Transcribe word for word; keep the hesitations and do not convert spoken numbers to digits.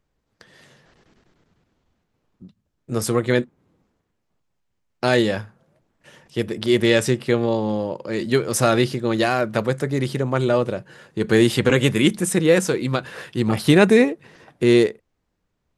No sé por qué me... Ah, ya. Que te, que te iba a decir que como... eh, yo, o sea, dije como ya, te apuesto que eligieron más la otra. Y después dije, pero qué triste sería eso. Ima- imagínate... eh,